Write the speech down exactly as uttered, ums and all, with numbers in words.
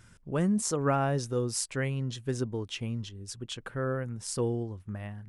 Whence arise those strange visible changes which occur in the soul of man?